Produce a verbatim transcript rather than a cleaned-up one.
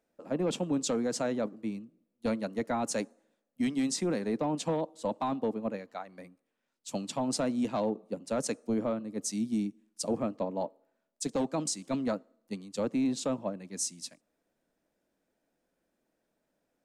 喺呢個充滿罪嘅世界入面，讓人嘅價值遠遠超離你當初所頒布俾我哋嘅誡命。從創世以後，人就一直背向你嘅旨意，走向墮落，直到今時今日，仍然做一啲傷害你嘅事情。